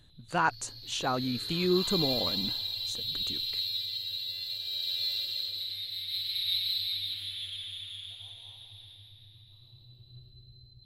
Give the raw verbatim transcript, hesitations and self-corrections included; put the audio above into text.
That shall ye feel to morn, said the Duke.